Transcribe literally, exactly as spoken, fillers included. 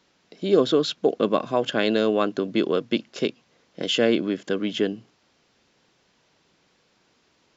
he also spoke about how China wants to build a big cake and share it with the region